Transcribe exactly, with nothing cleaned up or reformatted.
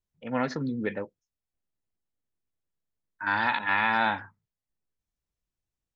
Em có nói sông Như Việt đâu. À à,